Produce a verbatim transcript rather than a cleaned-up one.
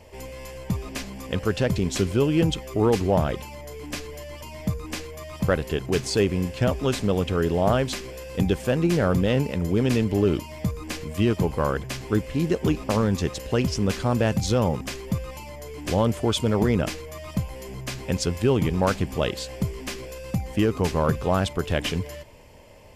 and protecting civilians worldwide. Credited with saving countless military lives and defending our men and women in blue, Vehicle Guard repeatedly earns its place in the combat zone, law enforcement arena, and civilian marketplace. Vehicle Guard glass protection